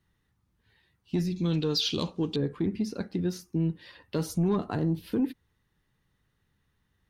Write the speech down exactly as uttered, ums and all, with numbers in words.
Hier sieht man das Schlauchboot der Greenpeace-Aktivisten, das nur ein fünf